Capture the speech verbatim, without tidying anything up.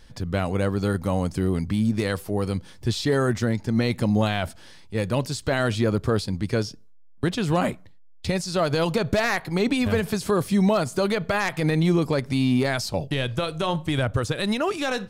about whatever they're going through and be there for them, to share a drink, to make them laugh. Yeah, don't disparage the other person, because Rich is right. Chances are they'll get back, maybe even yeah. if it's for a few months, they'll get back, and then you look like the asshole. Yeah, don't, don't be that person. And you know what you got to,